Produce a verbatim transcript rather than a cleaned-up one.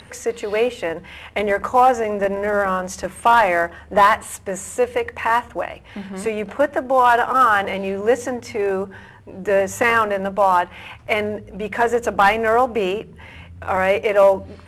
situation, and you're causing the neurons to fire that specific pathway. Mm-hmm. So you put the baud on and you listen to the sound in the baud, and because it's a binaural beat, all right, it'll